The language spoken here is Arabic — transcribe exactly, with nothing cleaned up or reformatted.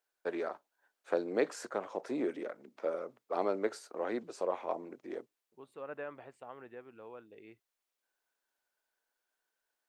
سريعة، فالmix كان خطير يعني، أنت عمل mix رهيب بصراحة عمرو دياب. بُص، هو أنا دايمًا باحس عمرو دياب اللي هو اللي إيه